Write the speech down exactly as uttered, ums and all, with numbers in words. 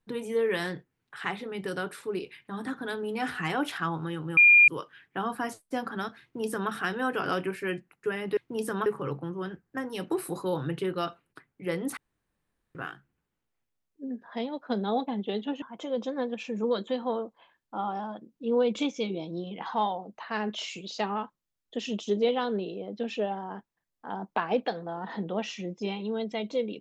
堆积的人还是没得到处理，然后他可能明年还要查我们有没有做，然后发现可能你怎么还没有找到就是专业对你怎么对口的工作，那你也不符合我们这个人才，是吧？嗯，很有可能，我感觉就是这个真的就是，如果最后呃因为这些原因，然后他取消，就是直接让你就是呃白等了很多时间，因为在这里